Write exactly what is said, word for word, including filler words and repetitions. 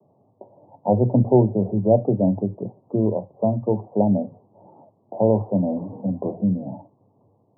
As a composer, he represented the school of Franco-Flemish polyphony in Bohemia.